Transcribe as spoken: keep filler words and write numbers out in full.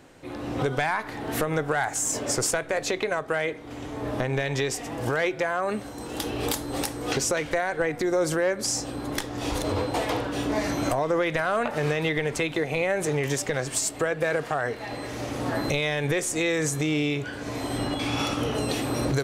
the back from the breasts. So set that chicken upright and then just right down, just like that, right through those ribs, all the way down, and then you're gonna take your hands and you're just gonna spread that apart. And this is the, the